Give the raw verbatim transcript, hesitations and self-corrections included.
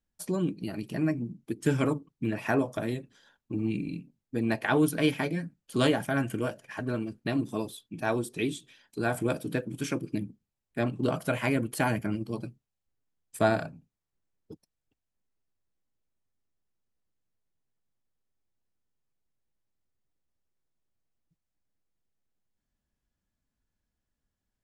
اصلا يعني كانك بتهرب من الحياه الواقعيه، م- بانك عاوز اي حاجه تضيع فعلا في الوقت لحد لما تنام وخلاص. انت عاوز تعيش، تضيع في الوقت وتاكل وتشرب وتنام. فاهم؟ وده اكتر حاجه بتساعدك على الموضوع ده. ف